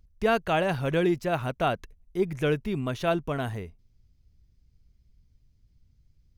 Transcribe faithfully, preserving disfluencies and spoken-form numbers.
त्या काळ्या हडळीच्या हातात एक जळती मशाल पण आहे.